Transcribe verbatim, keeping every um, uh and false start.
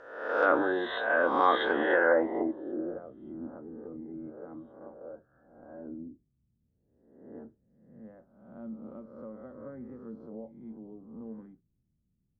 That was uh, Mark's generated without you having done the um, proper. Um, yeah, yeah. Um, so very different to what people will normally